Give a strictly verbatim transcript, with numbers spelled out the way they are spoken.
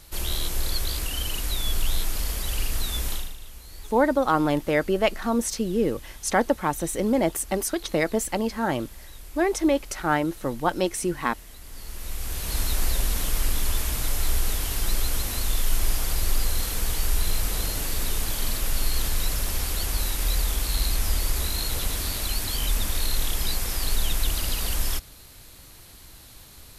Affordable online therapy that comes to you. Start the process in minutes and switch therapists anytime. Learn to make time for what makes you happy.